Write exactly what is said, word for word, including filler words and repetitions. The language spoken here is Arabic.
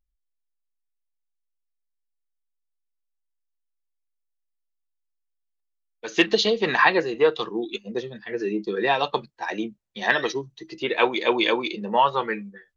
بس أنت شايف إن حاجة زي دي يا طارق، يعني أنت شايف إن حاجة زي دي بتبقى ليها علاقة بالتعليم؟ يعني أنا باشوف كتير أوي، أوي، أوي إن معظم ال